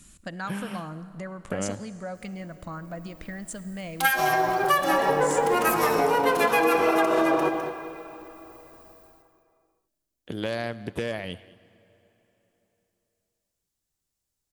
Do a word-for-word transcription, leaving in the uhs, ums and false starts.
But not for long. They were presently uh. broken in upon by the appearance of May with اللاعب بتاعي